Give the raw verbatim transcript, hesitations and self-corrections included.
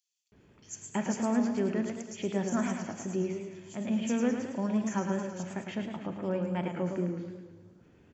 As a foreign student, she does not have subsidies, and insurance only covers a fraction of her growing medical bills.